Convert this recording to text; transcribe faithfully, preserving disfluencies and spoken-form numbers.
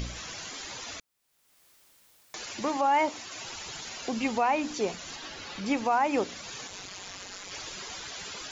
Бывает. Убиваете. Девают.